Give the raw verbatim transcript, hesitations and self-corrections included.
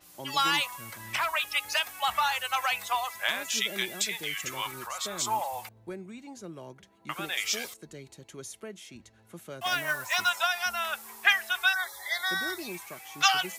on the wind turbine. Courage exemplified in a racehorse. And she continued to impress us all. When readings are logged, you can export the data to a spreadsheet for further Fire analysis. In the Diana! Here's the finish! The building instructions for this